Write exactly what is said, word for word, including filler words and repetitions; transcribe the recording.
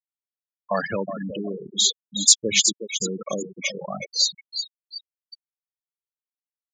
are held indoors, and especially for artificial ice.